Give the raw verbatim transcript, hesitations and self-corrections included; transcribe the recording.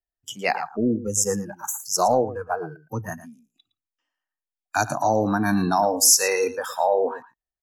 که یعقوب ذل افضال و العدد قد آمن الناس بخواه